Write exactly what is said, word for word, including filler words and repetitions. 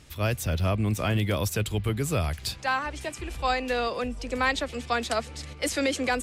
Freizeit haben uns einige aus der Truppe gesagt. Da habe ich ganz viele Freunde und die Gemeinschaft und Freundschaft ist für mich ein ganz